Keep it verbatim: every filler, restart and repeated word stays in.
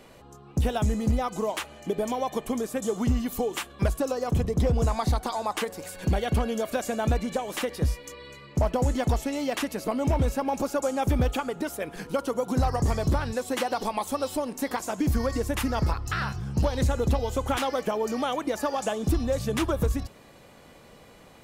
Kela me mini agro. Me be ma wako to me say you we foes. Me still loyal to the game when I mash out all my critics. My turning your flesh and I made you stitches. Or don't with your cosy your teachers. But me mom and someone put when you have me try me dissing. Not a regular rapper me brand. Let's say that up my son son take us a beef you with your setting up. Ah, when it's out the tower so crown away. I will man with your sour intimidation. You will visit.